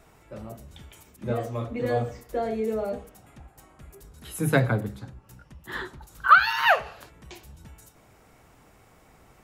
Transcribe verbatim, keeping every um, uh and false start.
Daha biraz biraz, birazcık daha yeri var. Kesin sen kaybedeceksin.